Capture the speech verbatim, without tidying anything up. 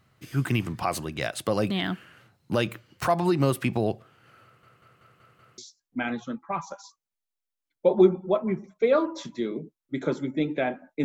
who can even possibly guess? But like, yeah. like probably most people. Management process. But we, what we failed to do, because we think that